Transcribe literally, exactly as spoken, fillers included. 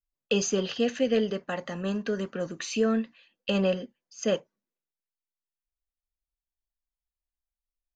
Es el jefe del departamento de producción en el set.